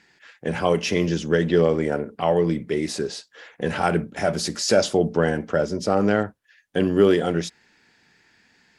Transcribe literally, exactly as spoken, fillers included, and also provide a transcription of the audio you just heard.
and how it changes regularly on an hourly basis, and how to have a successful brand presence on there and really understand